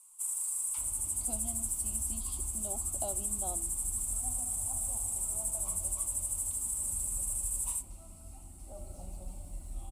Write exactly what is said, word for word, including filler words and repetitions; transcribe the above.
Können Sie sich noch erinnern?